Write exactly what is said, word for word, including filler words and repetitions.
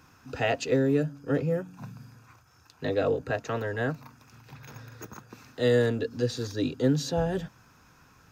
patch area right here. And I got a little patch on there now. And this is the inside.